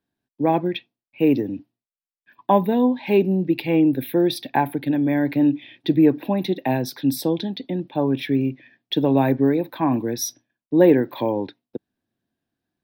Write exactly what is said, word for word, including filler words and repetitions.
Robert Hayden. Although Hayden became the first African American to be appointed as consultant in poetry to the Library of Congress, later called